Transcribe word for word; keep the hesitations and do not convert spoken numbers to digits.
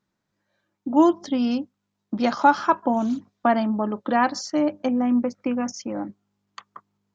Guthrie viajó a Japón para involucrarse en la investigación.